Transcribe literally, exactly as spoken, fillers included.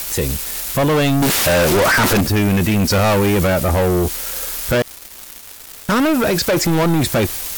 Following uh, what happened to Nadine Zahawi about the whole thing, kind of expecting one newspaper